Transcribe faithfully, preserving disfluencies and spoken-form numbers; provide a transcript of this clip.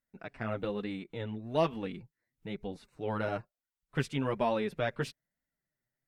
accountability in lovely Naples, Florida. Christine Robali is back. Christine,